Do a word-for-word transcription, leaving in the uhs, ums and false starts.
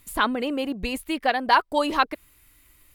ਸਾਹਮਣੇ ਮੇਰੀ ਬੇਇੱਜ਼ਤੀ ਕਰਨ ਦਾ ਕੋਈ ਹੱਕ